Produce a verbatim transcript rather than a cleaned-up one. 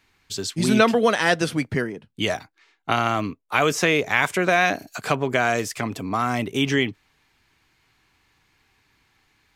this He's week. the number one ad this week, period. Yeah. Um, I would say after that, a couple guys come to mind. Adrian